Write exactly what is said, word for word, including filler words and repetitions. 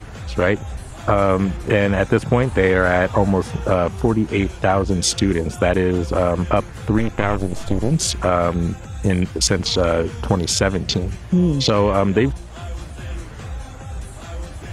right? Um, and at this point, they are at almost uh, forty-eight thousand students. That is um, up three thousand students um, in since uh, twenty seventeen. Mm. So um, they've